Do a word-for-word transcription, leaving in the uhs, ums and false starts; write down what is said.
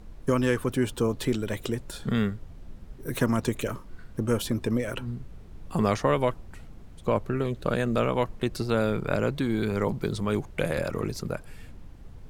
Ja, ni har ju fått utstå tillräckligt. Mm. Kan man tycka. Det behövs inte mer. Mm. Annars har det varit skapligt lugnt. Enda har varit lite så där, är det du Robin som har gjort det här och lite sådär.